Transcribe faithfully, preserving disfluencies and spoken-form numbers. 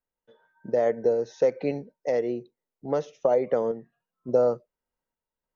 that the second Aerie must fight on the